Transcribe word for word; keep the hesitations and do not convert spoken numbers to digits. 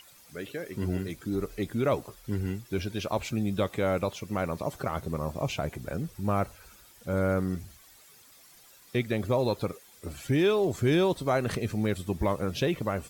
Weet je, ik, mm-hmm. ik, huur, ik huur ook. Mm-hmm. Dus het is absoluut niet dat ik uh, dat soort meiden aan het afkraken ben, aan het afzeiken ben. Maar um, ik denk wel dat er veel, veel te weinig geïnformeerd wordt op belang. En zeker bij